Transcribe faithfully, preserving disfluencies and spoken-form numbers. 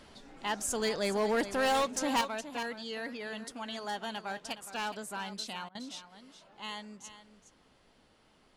Absolutely. Well, we're thrilled to have our third year here in twenty eleven of our Textile Design Challenge. And